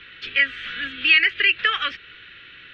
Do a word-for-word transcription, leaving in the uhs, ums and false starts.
es bien estricto. O